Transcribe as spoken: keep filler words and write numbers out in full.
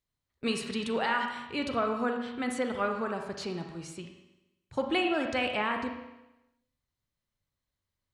Mest fordi du er et røvhul, men selv røvhuller fortjener poesi. Problemet i dag er, at det